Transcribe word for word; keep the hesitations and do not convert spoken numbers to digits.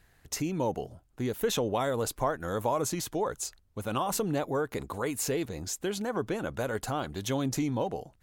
T-Mobile, the official wireless partner of Odyssey Sports. With an awesome network and great savings, there's never been a better time to join T-Mobile.